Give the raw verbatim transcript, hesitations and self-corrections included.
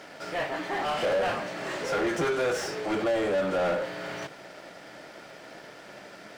Okay. So he did this with me, and uh,